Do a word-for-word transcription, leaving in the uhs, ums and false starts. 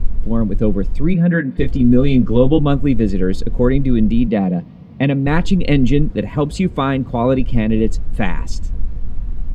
platform with over three hundred fifty million global monthly visitors, according to Indeed data, and a matching engine that helps you find quality candidates fast.